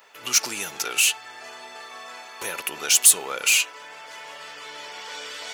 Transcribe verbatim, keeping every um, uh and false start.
dos clientes, perto das pessoas.